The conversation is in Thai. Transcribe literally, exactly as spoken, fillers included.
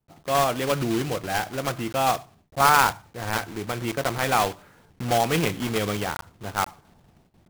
ก็เรียกว่าดูให้หมดแล้วแล้วบางทีก็พลาดนะฮะหรือบางทีก็ทำให้เรามองไม่เห็นอีเมลบางอย่างนะครับ